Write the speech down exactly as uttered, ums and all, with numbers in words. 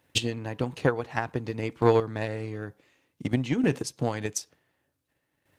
I don't care what happened in April or May or even June at this point. It's